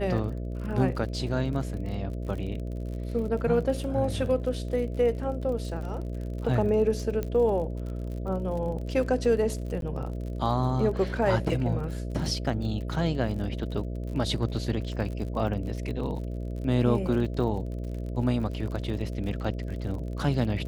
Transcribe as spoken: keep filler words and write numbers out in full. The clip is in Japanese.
とはい。文化違いますね、やっぱり。そう、だからあ、私も仕はい。事していて、担当者とかはい。メールすると、あの、休暇中ですっていうのがあよく返あ、あ、ってでもきます。確かに海外の人と、まあ、仕事する機会結構あるんですけど、メールを送ええ。ると、ごめん、今休暇中ですってメール返ってくるっていうの、海外の人